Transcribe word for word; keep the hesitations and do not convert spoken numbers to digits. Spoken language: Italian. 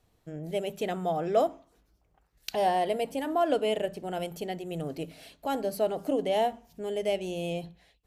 mm, le metti in ammollo, eh, le metti in ammollo per tipo una ventina di minuti. Quando sono crude, eh, non le devi,